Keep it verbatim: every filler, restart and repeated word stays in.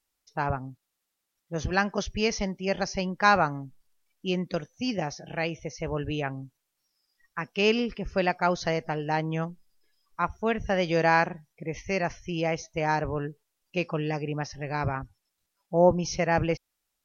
estaban. Los blancos pies en tierra se hincaban y en torcidas raíces se volvían. Aquel que fue la causa de tal daño, a fuerza de llorar, crecer hacía este árbol que con lágrimas regaba. Oh miserables